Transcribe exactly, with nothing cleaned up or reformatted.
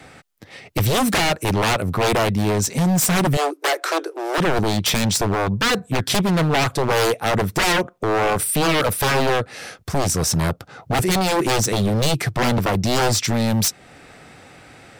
If you've got a lot of great ideas inside of you that could literally change the world, but you're keeping them locked away out of doubt or fear of failure, please listen up. Within you is a unique blend of ideas, dreams,